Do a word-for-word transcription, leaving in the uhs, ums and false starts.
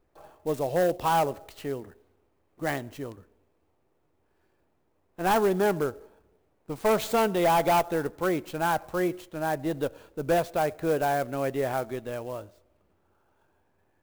was a whole pile of children, grandchildren. And I remember the first Sunday I got there to preach, and I preached and I did the, the best I could. I have no idea how good that was.